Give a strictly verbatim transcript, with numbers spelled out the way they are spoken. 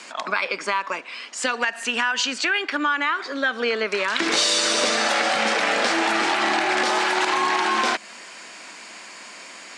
Right, exactly. So let's see how she's doing. Come on out, lovely Olivia.